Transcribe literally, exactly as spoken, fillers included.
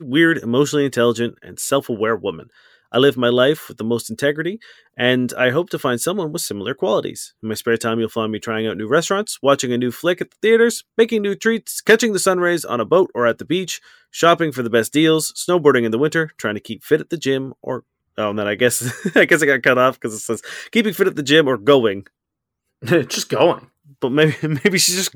weird, emotionally intelligent, and self-aware woman. I live my life with the most integrity, and I hope to find someone with similar qualities. In my spare time, you'll find me trying out new restaurants, watching a new flick at the theaters, making new treats, catching the sun rays on a boat or at the beach, shopping for the best deals, snowboarding in the winter, trying to keep fit at the gym, or... Oh, and then I guess I guess I got cut off because it says keeping fit at the gym or going. Just going. But maybe maybe she's just